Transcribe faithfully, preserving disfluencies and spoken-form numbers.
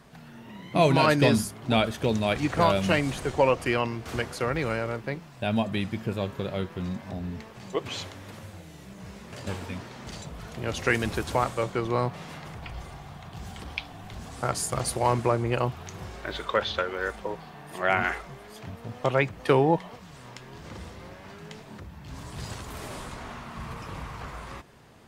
Oh no, Mine it's gone. No, it's gone like. You can't um, change the quality on Mixer anyway. I don't think. That might be because I've got it open on. Whoops. Everything. You're streaming to Twatbook as well. That's that's why I'm blaming it on. There's a quest over here, Paul. Rah. Righto.